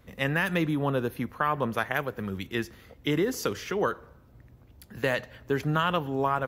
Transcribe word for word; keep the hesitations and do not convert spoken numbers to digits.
And that may be one of the few problems I have with the movie, is it is so short that there's not a lot of